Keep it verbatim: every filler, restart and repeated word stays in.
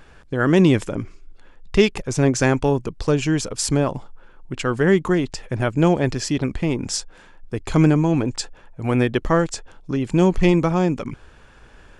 There are many of them. Take, as an example, the pleasures of smell, which are very great and have no antecedent pains. They come in a moment, and when they depart, leave no pain behind them.